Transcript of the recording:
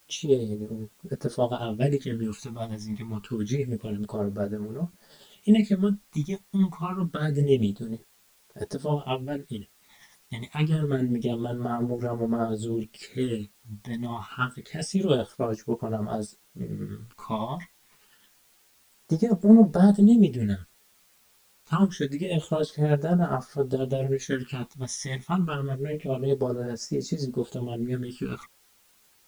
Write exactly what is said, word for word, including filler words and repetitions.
چیه؟ یعنی اون اتفاق اولی که میفته بعد از اینکه ما توجیه میکنیم کار بدمون رو اینه که ما دیگه اون کار رو بد نمیدونیم. اتفاق اول اینه. یعنی اگر من میگم من مأمورم و معذور که به ناحق کسی رو اخراج بکنم از کار، دیگه اونو بد نمیدونم. تمام شد دیگه. اخراج کردن افراد در درون شرکت و صرفا بر مبنای که حالا بالادستی یه چیزی گفته من میگم یکی اخراج